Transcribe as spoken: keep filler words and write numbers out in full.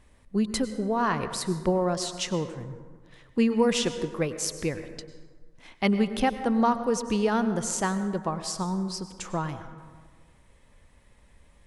We took wives who bore us children. We worshipped the Great Spirit. And we kept the Maquas beyond the sound of our songs of triumph.